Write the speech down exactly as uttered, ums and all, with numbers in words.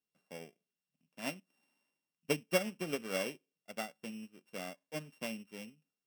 poll. Okay? They don't deliberate about things which are unchanging